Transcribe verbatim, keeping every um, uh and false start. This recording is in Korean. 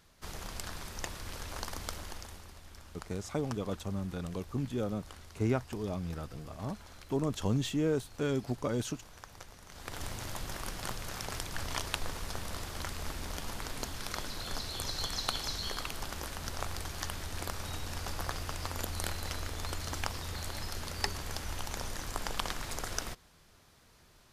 이렇게 사용자가 전환되는 걸 금지하는 계약 조항이라든가 또는 전시의 국가의 수